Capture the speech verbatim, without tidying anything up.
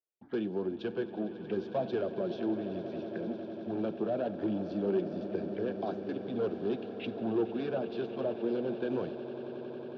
Vor începe cu desfacerea planșeului existent, cu înlăturarea grinzilor existente, a stâlpilor vechi și cu înlocuirea acestora cu elemente noi.